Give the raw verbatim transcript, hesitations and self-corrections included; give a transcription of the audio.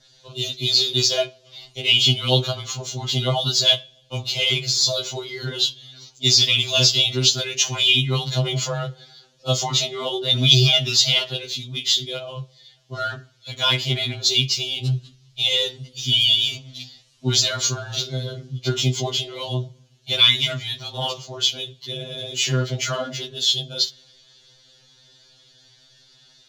Is it, is that an eighteen-year-old coming for a fourteen-year-old? Is that okay because it's only four years? Is it any less dangerous than a twenty-eight-year-old coming for a fourteen-year-old? And we had this happen a few weeks ago where a guy came in who was eighteen, and he was there for a thirteen, fourteen-year-old. And I interviewed the law enforcement uh, sheriff in charge in this, in this